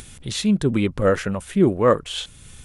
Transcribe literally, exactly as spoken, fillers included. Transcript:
He seemed to be a person of few words.